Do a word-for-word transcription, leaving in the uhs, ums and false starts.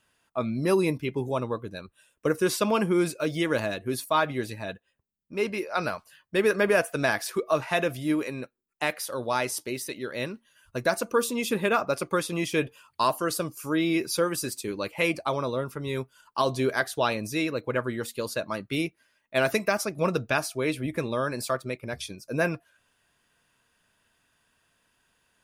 a million people who want to work with him. But if there's someone who's a year ahead, who's five years ahead, maybe, I don't know, maybe maybe that's the max, who ahead of you in X or Y space that you're in, like that's a person you should hit up. That's a person you should offer some free services to. Like, hey, I want to learn from you. I'll do X, Y, and Z, like whatever your skill set might be. And I think that's like one of the best ways where you can learn and start to make connections. And then